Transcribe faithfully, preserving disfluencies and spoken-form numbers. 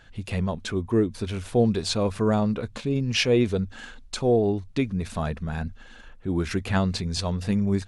He came up to a group that had formed itself around a clean-shaven, tall, dignified man, who was recounting something with